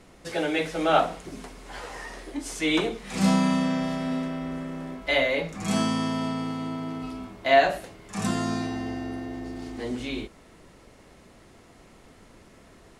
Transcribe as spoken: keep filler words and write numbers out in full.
Just going to mix them up. C, A, F, then G.